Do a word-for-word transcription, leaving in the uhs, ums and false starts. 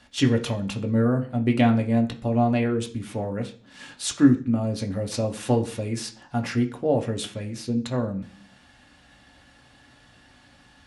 She returned to the mirror and began again to put on airs before it, scrutinising herself full face and three-quarters face in turn.